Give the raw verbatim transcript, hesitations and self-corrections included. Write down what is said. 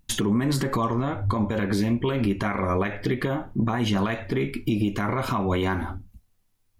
instruments de corda com per exemple guitarra elèctrica, baix elèctric i guitarra hawaiana.